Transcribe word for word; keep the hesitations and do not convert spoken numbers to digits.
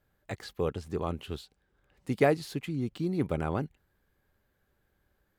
experts دِوان چھُس تِکیازِ سُہ چھُ یقینی بناوان